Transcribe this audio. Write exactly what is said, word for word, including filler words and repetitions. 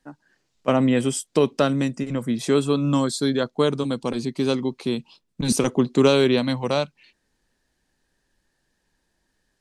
Para mí eso es totalmente inoficioso, no estoy de acuerdo, me parece que es algo que nuestra cultura debería mejorar.